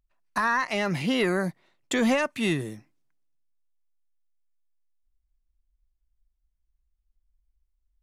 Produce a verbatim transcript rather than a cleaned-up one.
I am here to help you.